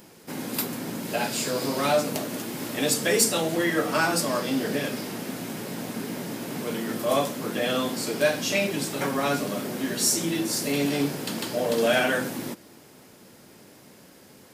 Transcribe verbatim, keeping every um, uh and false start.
That's your horizon line. And it's based on where your eyes are in your head. Whether you're up or down, so that changes the horizon line. Whether you're seated, standing, on a ladder,